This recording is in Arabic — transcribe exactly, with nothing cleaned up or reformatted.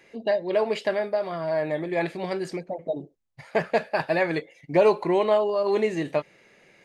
انت ولو مش تمام بقى ما هنعمل له يعني في مهندس مثلا كان هنعمل ايه؟ جاله كورونا و- ونزل. طب